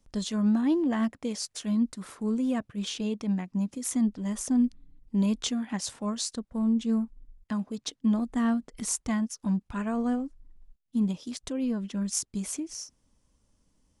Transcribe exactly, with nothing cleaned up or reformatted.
Does your mind lack the strength to fully appreciate the magnificent lesson nature has forced upon you, and which no doubt stands unparalleled in the history of your species?